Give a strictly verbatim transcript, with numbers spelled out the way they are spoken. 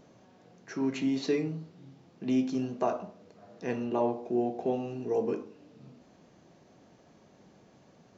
Chu Chee Seng Lee Kin Tat and Lau Kuo Kwong Robert